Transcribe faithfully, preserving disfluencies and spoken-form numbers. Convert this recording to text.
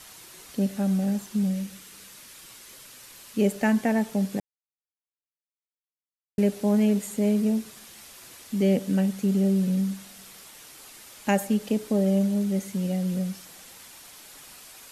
que jamás muere. Y es tanta la complacencia que le pone el sello de martirio divino. Así que podemos decir adiós.